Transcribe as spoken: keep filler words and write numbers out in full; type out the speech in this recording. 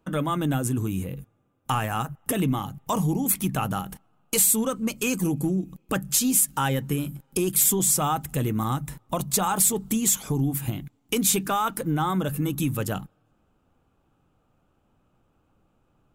रमा में नाजिल हुई है। आयात, कलिमात और हुरूफ की तादाद, इस सूरत में एक रुकू, पच्चीस आयतें, एक सौ सात कलिमात और चार सौ तीस हुरूफ हैं। इन शिकाक नाम रखने की वजह